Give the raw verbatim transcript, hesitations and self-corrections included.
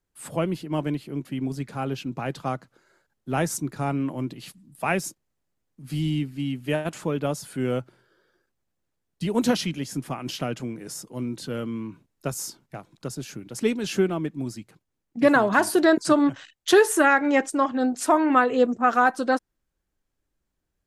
freue mich immer, wenn ich irgendwie musikalischen Beitrag leisten kann. Und ich weiß, wie, wie wertvoll das für die unterschiedlichsten Veranstaltungen ist. Und ähm, das, ja, das ist schön. Das Leben ist schöner mit Musik. Genau. Hast du denn zum Tschüss sagen jetzt noch einen Song mal eben parat, sodass